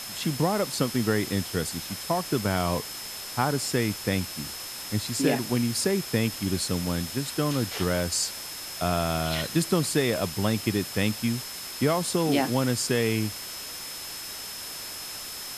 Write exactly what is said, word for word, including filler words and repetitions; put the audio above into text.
she brought up something very interesting. She talked about how to say thank you. And she said, yeah. when you say thank you to someone, just don't address, uh, just don't say a blanketed thank you. You also yeah. want to say,